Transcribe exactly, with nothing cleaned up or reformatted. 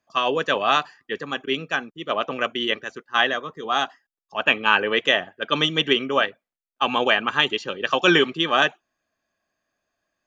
เขาว่าจะว่าเดี๋ยวจะมาดริงก์กันที่แบบว่าตรงระเบียงแต่สุดท้ายแล้วก็คือว่าขอแต่งงานเลยไว้แกแล้วก็ไม่ไม่ดริงก์ด้วยเอามาแหวนมาให้เฉยๆแต่เขาก็ลืมที่ว่า